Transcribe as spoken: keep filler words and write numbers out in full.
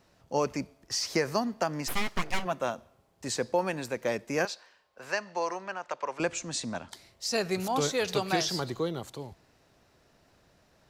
ότι σχεδόν τα μισά επαγγέλματα της επόμενης δεκαετίας δεν μπορούμε να τα προβλέψουμε σήμερα. Σε δημόσιες δομές. Το πιο σημαντικό είναι αυτό.